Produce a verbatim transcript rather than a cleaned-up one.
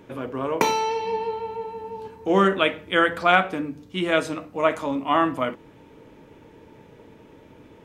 vibrato. Or like Eric Clapton, he has an what I call an arm vibrato.